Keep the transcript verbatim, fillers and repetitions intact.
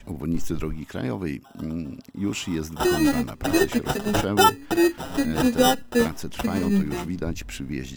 obwodnicy drogi krajowej już jest wykonywana. Prace się rozpoczęły. Te prace trwają, to już widać przy wjeździe